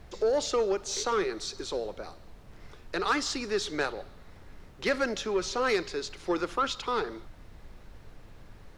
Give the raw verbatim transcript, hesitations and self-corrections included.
Also what science is all about. And I see this medal given to a scientist for the first time